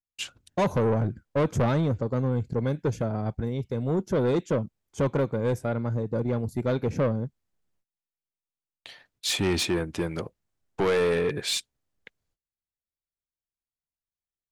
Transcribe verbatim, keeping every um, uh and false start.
Ojo igual, ocho años tocando un instrumento, ya aprendiste mucho. De hecho, yo creo que debes saber más de teoría musical que yo, ¿eh? Sí, sí, entiendo. Pues